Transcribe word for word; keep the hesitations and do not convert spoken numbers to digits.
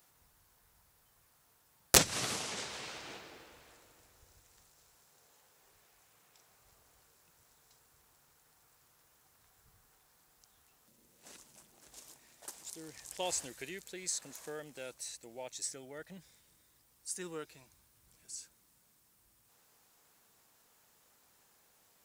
Mister Klasner, could you please confirm that the watch is still working? Still working, yes.